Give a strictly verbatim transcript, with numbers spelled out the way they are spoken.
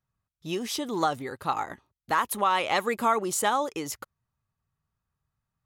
You should love your car. That's why every car we sell is